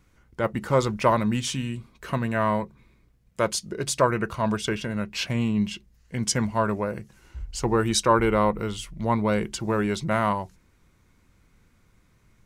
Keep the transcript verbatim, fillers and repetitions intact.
that because of John Amaechi coming out, that's it started a conversation and a change in Tim Hardaway. So where he started out as one way to where he is now,